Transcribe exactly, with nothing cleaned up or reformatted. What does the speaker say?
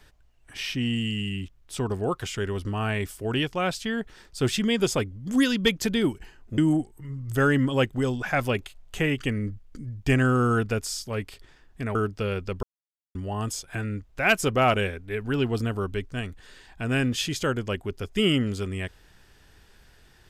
she sort of orchestrated was my fortieth last year. So she made this like really big to do. We very like we'll have like cake and dinner that's like, you know, the the wants, and that's about it. It really was never a big thing. And then she started like with the themes and the